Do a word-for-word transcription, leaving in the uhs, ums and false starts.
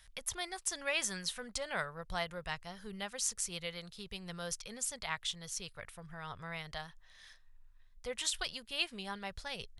"It's my nuts and raisins from dinner," replied Rebecca, who never succeeded in keeping the most innocent action a secret from her Aunt Miranda. "They're just what you gave me on my plate."